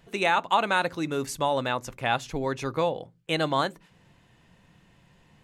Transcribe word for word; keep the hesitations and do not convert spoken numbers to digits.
The app automatically moves small amounts of cash towards your goal. In a month,